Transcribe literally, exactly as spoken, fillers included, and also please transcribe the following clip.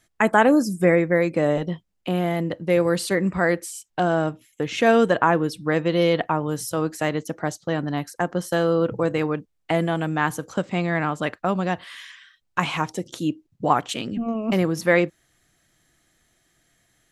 I thought it was very, very good. And there were certain parts of the show that I was riveted. I was so excited to press play on the next episode, or they would end on a massive cliffhanger. And I was like, oh my God, I have to keep watching. Mm. And it was very